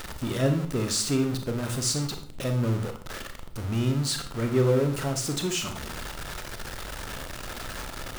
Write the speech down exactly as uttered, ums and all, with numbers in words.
The end they esteemed beneficent and noble, the means regular and constitutional.